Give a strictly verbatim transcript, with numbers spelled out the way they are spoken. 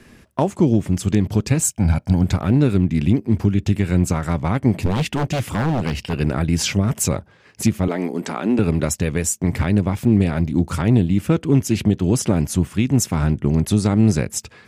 Aufgerufen zu den Protesten hatten unter anderem die linken Politikerin Sarah Wagenknecht und die Frauenrechtlerin Alice Schwarzer. Sie verlangen unter anderem, dass der Westen keine Waffen mehr an die Ukraine liefert und sich mit Russland zu Friedensverhandlungen zusammensetzt.